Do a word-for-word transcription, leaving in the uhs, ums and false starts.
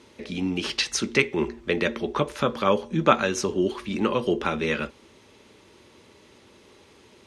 Energien nicht zu decken, wenn der Pro-Kopf-Verbrauch überall so hoch wie in Europa wäre.